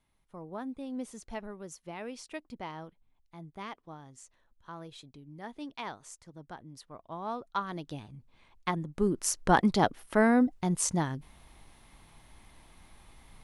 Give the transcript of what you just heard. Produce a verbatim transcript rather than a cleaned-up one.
For one thing Missus Pepper was very strict about, and that was Polly should do nothing else till the buttons were all on again, and the boots buttoned up firm and snug.